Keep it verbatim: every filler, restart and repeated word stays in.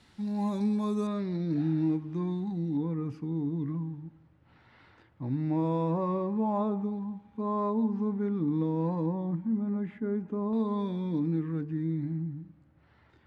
محمدا عبده ورسوله أما بعد فأعوذ بالله من الشيطان الرجيم